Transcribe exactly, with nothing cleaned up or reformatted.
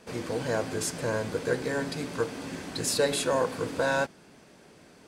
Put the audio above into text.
People have this kind, but they're guaranteed for, to stay sharp for five